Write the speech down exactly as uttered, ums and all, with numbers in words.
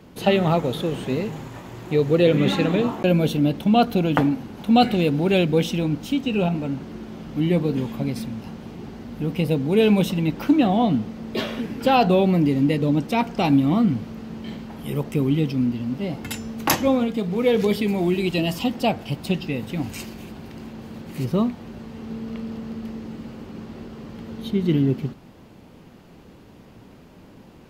사용하고 소스에 이 모렐 머시름을 모렐 머시름에 토마토를 좀 토마토에 모렐 머시름 치즈를 한번 올려보도록 하겠습니다. 이렇게 해서 모렐 머시름이 크면 짜 넣으면 되는데 너무 작다면 이렇게 올려주면 되는데, 그러면 이렇게 모렐 머시름을 올리기 전에 살짝 데쳐줘야죠. 그래서 치즈를 이렇게